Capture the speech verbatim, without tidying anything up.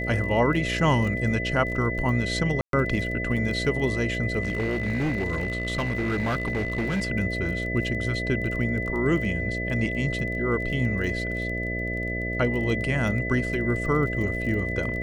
I have already shown in the chapter upon the similarities between the civilizations of the Old and New Worlds some of the remarkable coincidences which existed between the Peruvians and the ancient European races. I will again briefly refer to a few of them.